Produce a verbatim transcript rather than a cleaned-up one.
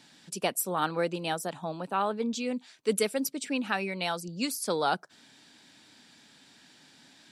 to get salon-worthy nails at home with Olive and June, the difference between how your nails used to look